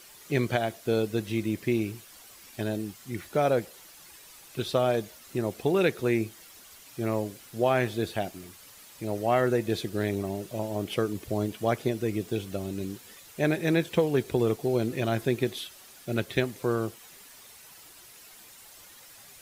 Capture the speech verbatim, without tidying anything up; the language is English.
impact the, the G D P. And then you've got to decide, you know, politically, you know, why is this happening? You know, why are they disagreeing on, on certain points? Why can't they get this done? And and and it's totally political, and, and I think it's an attempt for